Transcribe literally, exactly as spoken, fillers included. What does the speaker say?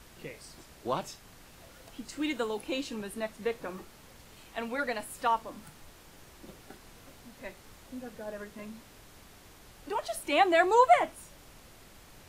case. What? He tweeted the location of his next victim, and we're gonna stop him. Okay, I think I've got everything. Don't just stand there, move it!